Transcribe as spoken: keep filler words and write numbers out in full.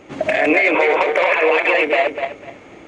niyahow horta waxaa lacag la yimaad